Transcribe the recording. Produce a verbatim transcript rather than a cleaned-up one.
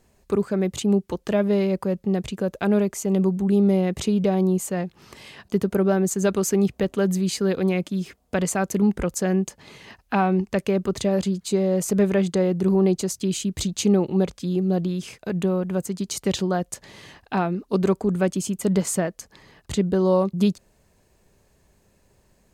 poruchami příjmu potravy, jako je například anorexie nebo bulimie, přejídání se. Tyto problémy se za posledních pět let zvýšily o nějakých padesát sedm procent a také je potřeba říct, že sebevražda je druhou nejčastější příčinou úmrtí mladých do dvaceti čtyř let a od roku dva tisíce deset přibylo dětí